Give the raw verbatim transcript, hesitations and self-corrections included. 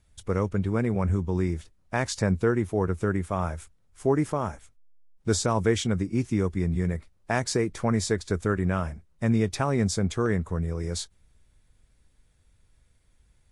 but open to anyone who believed, Acts ten thirty-four to thirty-five, forty-five. The salvation of the Ethiopian eunuch, Acts eight twenty-six to thirty-nine, and the Italian centurion Cornelius,